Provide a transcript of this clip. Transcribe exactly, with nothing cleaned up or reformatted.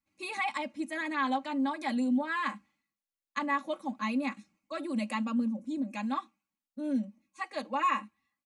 พี่ให้ไอซ์พิจารณาแล้วกันเนาะอย่าลืมว่าอนาคตของไอซ์เนี่ยก็อยู่ในการประเมินของพี่เหมือนกันเนาะอืมถ้าเกิดว่า